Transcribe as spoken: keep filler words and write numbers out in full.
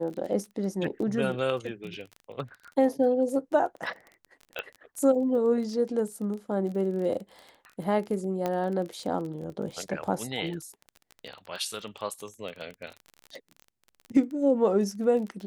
esprisini Bir ucuz tane alıyordu hocam. en sonrasında sonra o ücretle sınıf hani böyle bir herkesin yararına bir şey alınıyordu işte Kanka bu ne ya? pastamız. Ya başların pastasına kanka. Ama özgüven kır